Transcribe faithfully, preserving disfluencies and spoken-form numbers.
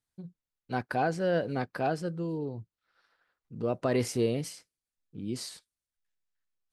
Na casa, na casa do, do Aparecidense. Isso.